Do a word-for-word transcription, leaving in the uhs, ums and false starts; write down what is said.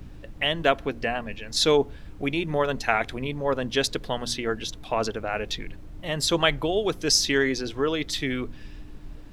end up with damage. And so we need more than tact. We need more than just diplomacy or just a positive attitude. And so my goal with this series is really to